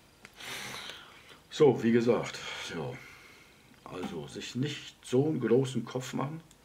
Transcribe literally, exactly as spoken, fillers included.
So, wie gesagt, ja, also sich nicht so einen großen Kopf machen.